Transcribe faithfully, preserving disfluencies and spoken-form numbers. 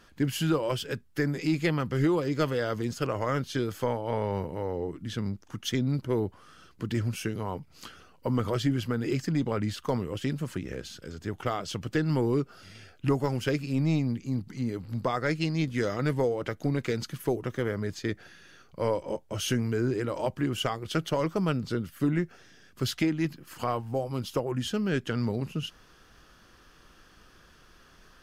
Det betyder også, at den ikke, man behøver ikke at være venstre- eller højreorienteret for at, at ligesom kunne tænde på, på det, hun synger om. Og man kan også sige, at hvis man er ægte liberalist, går man jo også ind for fri has. Altså, det er jo klart. Så på den måde lukker hun sig ikke ind i en, en i, hun bakker ikke ind i et hjørne, hvor der kun er ganske få, der kan være med til at, at, at synge med eller opleve sangen. Så tolker man selvfølgelig forskelligt fra, hvor man står, ligesom John Mogensens.